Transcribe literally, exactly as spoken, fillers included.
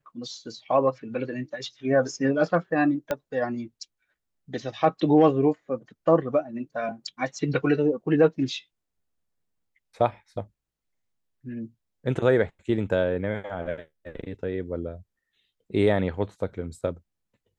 نص اصحابك في البلد اللي انت عشت فيها، بس للاسف يعني انت بت- يعني بتتحط جوه ظروف بتضطر بقى ان انت عايز تسيب ده كل ده كل ده وتمشي. صح صح. مم. انت طيب احكي لي، انت ناوي على ايه طيب، ولا ايه يعني خطتك للمستقبل؟